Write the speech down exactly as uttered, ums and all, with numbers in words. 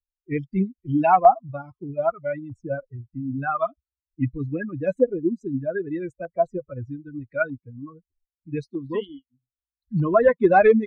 el Team Lava va a jugar, va a iniciar el Team Lava, y pues bueno, ya se reducen, ya debería de estar casi apareciendo M K D I K en uno de estos dos. Sí. No vaya a quedar M